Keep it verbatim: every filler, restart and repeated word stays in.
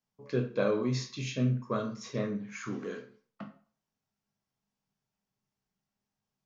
der Daoistischen Quanzhen-Schule.